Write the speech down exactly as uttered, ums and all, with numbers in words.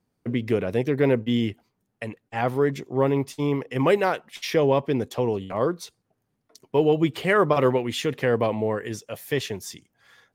to be good. I think they're going to be an average running team. It might not show up in the total yards, but what we care about, or what we should care about more, is efficiency.